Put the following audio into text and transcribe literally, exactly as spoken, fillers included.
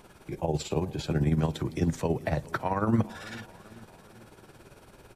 Also, just send an email to info at carm